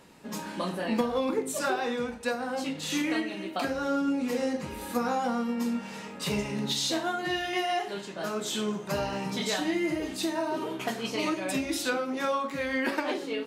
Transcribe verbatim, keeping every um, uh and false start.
梦在梦在游荡，去更远地方。天上的月露出半只角，我地上有个人。